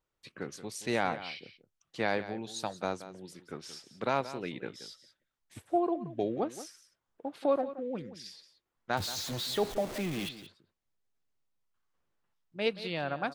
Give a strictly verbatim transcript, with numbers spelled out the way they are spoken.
Você acha que a evolução das músicas brasileiras foram boas ou foram ruins? No seu ponto de vista. Mediana, mas